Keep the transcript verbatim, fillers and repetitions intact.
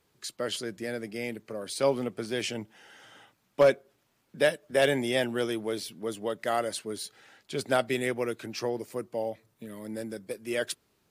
especially at the end of the game, to put ourselves in a position. But that that in the end really was was what got us, was just not being able to control the football, you know, and then the the ex